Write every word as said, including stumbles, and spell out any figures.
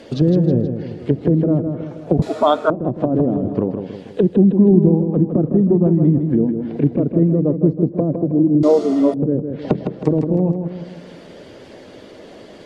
che sembra occupata a fare altro. E concludo ripartendo dall'inizio, ripartendo da questo spazio voluminoso delle nostre proposte.